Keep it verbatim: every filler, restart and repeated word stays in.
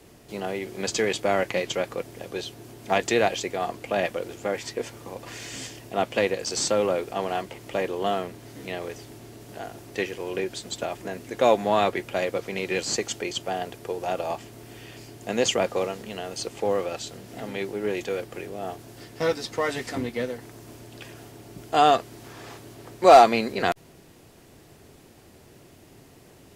You know, Mysterious Barricades record, it was, I did actually go out and play it, but it was very difficult. And I played it as a solo, I went out and played alone, you know, with uh, digital loops and stuff. And then the Golden Wire we played, but we needed a six-piece band to pull that off. And this record, you know, there's the four of us, and, and we, we really do it pretty well. How did this project come together? Uh, well, I mean, you know,